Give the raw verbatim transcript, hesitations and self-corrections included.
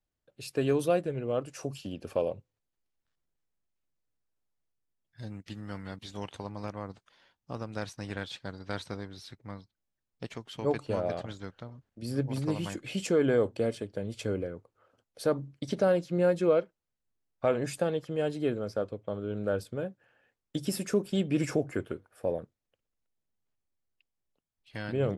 İşte Yavuz Aydemir vardı, çok iyiydi falan. Yani bilmiyorum ya, bizde ortalamalar vardı. Adam dersine girer çıkardı. Derste de bizi sıkmazdı. E çok sohbet Yok ya. muhabbetimiz de yoktu ama Bizde bizde hiç ortalamaydı. hiç öyle yok, gerçekten hiç öyle yok. Mesela iki tane kimyacı var. Pardon, üç tane kimyacı girdi mesela toplamda benim dersime. İkisi çok iyi, biri çok kötü falan. Yani Bilmiyorum.